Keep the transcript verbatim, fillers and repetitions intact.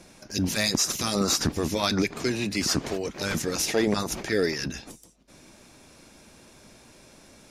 advanced funds to provide liquidity support over a three-month period.